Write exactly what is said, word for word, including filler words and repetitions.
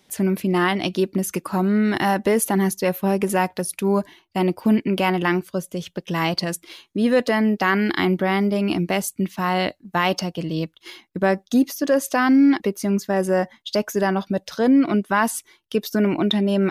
zu einem finalen Ergebnis gekommen äh, bist, dann hast du ja vorher gesagt, dass du deine Kunden gerne langfristig begleitest. Wie wird denn dann ein Branding im besten Fall weitergelebt? Übergibst du das dann, beziehungsweise steckst du da noch mit drin und was gibst du einem Unternehmen